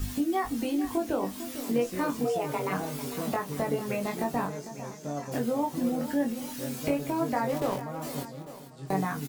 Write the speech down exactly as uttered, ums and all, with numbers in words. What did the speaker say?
ᱤᱧᱟᱹᱜ ᱵᱤᱞ ᱠᱚᱫᱚ ᱞᱮᱠᱷᱟ ᱦᱩᱭ ᱟᱠᱟᱱᱟ᱾ ᱰᱟᱠᱛᱟᱨᱮ ᱢᱮᱱ ᱟᱠᱟᱫᱟ ᱨᱳᱜᱽ ᱢᱩᱨᱜᱟᱹᱱ ᱴᱮᱠᱟᱣ ᱫᱟᱲᱮ ᱫᱚ ᱠᱟᱱᱟ᱾